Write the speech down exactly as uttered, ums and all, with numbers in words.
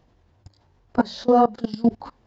Пошла в жук.